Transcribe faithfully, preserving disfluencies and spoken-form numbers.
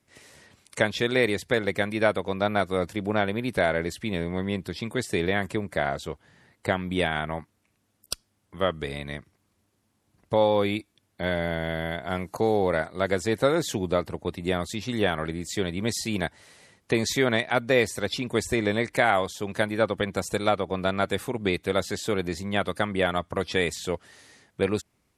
Cancelleri espelle candidato condannato dal Tribunale Militare, le spine del Movimento cinque Stelle, anche un caso Cambiano. Va bene. Poi eh, ancora la Gazzetta del Sud, altro quotidiano siciliano, l'edizione di Messina. Tensione a destra, cinque Stelle nel caos, un candidato pentastellato condannato e furbetto e l'assessore designato Cambiano a processo. Berlusconi